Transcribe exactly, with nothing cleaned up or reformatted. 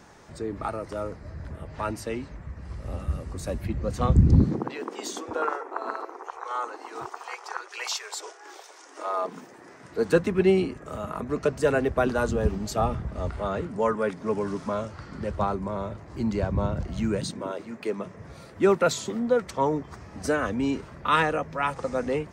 चाहिँ बाह्र हजार पाँच सय को साइड फिटमा छ। अनि यो यति सुन्दर हिमाल अनि यो लेक ग्लेसियर्स हो। र जति पनि हाम्रो कतिजना नेपाली दाजुभाइहरू हुन्छ है वर्ल्ड वाइड ग्लोबल रूपमा नेपालमा इन्डियामा युएसमा युकेमा यो एउटा सुन्दर ठाउँ जहाँ हामी आएर प्रार्थना गर्ने